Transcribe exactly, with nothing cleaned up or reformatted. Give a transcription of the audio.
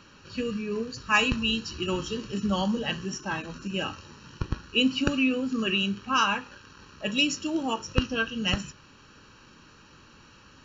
Thurio's high beach erosion is normal at this time of the year. In Thurio's Marine Park, at least two hawksbill turtle nests